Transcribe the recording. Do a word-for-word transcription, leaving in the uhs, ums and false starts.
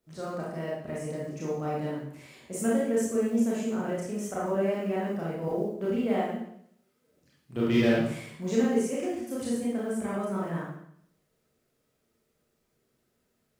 třeba také prezident Joe Biden. My jsme teď ve spojení s naším americkým zpravodajem Janem Kalibou. Dobrý den. Dobrý den. Můžeme vysvětlit, co přesně tato zpráva znamená?